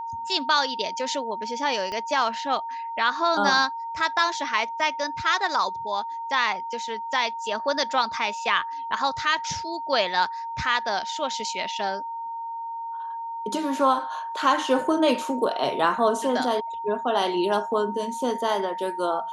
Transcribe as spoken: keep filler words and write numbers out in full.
劲爆一点，就是我们学校有一个教授，然后呢，嗯他当时还在跟他的老婆在就是在结婚的状态下，然后他出轨了他的硕士学生。就是说他是婚内出轨，然后现在是后来离了婚，跟现在的这个